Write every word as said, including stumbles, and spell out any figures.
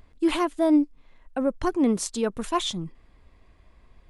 You have, then, a repugnance to your profession?